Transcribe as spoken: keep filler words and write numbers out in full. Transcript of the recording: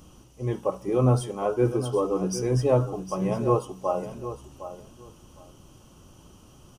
en el Partido Nacional desde su adolescencia acompañando a su padre.